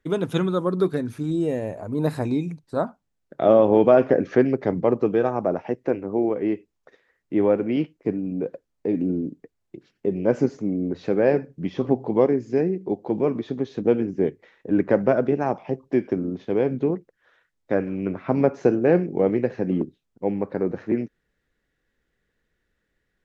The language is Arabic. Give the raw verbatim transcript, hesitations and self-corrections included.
يبقى الفيلم ده برضو كان فيه آه، أمينة خليل صح؟ اه، هو بقى ك- الفيلم كان برضه بيلعب على حتة ان هو ايه، يوريك ال... ال... الناس الس- الشباب بيشوفوا الكبار ازاي، والكبار بيشوفوا الشباب ازاي. اللي كان بقى بيلعب حتة الشباب دول كان محمد سلام وأمينة خليل. هم كانوا داخلين